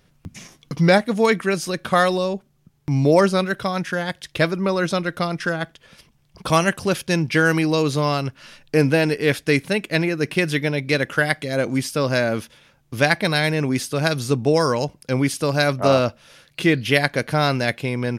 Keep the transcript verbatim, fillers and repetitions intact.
McAvoy, Grzelcyk, Carlo, Moore's under contract, Kevin Miller's under contract, Connor Clifton, Jeremy Lauzon, and then if they think any of the kids are going to get a crack at it, we still have Vakanainen, we still have Zaboral, and we still have the uh, kid Jack Akan that came in